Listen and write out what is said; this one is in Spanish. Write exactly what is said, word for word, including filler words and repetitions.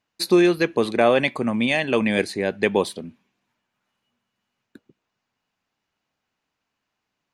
Estudios de posgrado en Economía en la Universidad de Boston.